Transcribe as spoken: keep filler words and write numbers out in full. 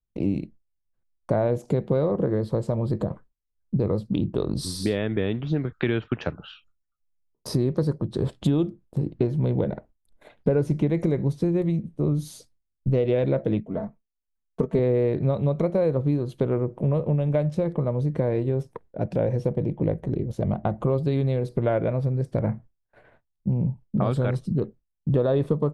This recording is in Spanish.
Y cada vez que puedo regreso a esa música de los Beatles. Bien, bien, yo siempre he querido escucharlos. Sí, pues escuché Jude, es muy buena. Pero si quiere que le guste de Beatles, debería ver la película. Porque no, no trata de los Beatles, pero uno, uno engancha con la música de ellos a través de esa película que le digo, se llama Across the Universe, pero la verdad no sé dónde estará. Mm, A no sé dónde Oscar. est- Yo, yo la vi fue por